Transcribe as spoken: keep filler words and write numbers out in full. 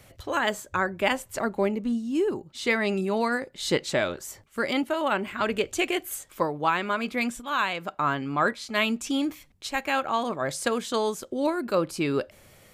Plus, our guests are going to be you, sharing your shit shows. For info on how to get tickets for Why Mommy Drinks Live on March nineteenth, check out all of our socials or go to